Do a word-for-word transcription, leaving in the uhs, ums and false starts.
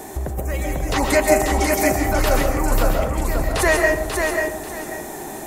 You get it, you get it,